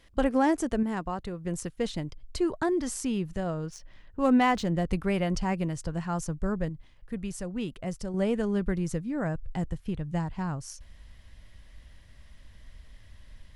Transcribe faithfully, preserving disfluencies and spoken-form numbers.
but a glance at the map ought to have been sufficient to undeceive those who imagined that the great antagonist of the House of Bourbon could be so weak as to lay the liberties of Europe at the feet of that house.